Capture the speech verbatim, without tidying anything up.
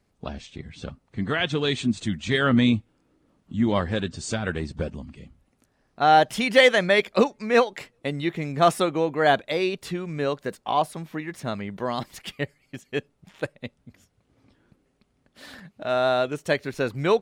last year. So congratulations to Jeremy. You are headed to Saturday's Bedlam game. Uh, T J, they make oat milk, and you can also go grab A two milk. That's awesome for your tummy. Bronze carries it. Thanks. Uh, this texter says, milk